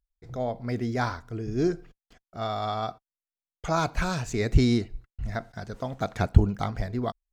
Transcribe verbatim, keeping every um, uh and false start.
ก็ไม่ได้ยากหรือพลาดท่าเสียทีนะครับอาจจะต้องตัดขาดทุนตามแผนที่วาง